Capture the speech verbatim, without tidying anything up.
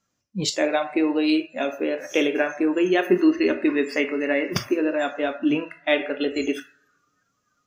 Instagram की हो गई या फिर टेलीग्राम की हो गई या फिर दूसरी आपकी वेबसाइट वगैरह है, उसकी अगर यहाँ पे आप लिंक ऐड कर लेते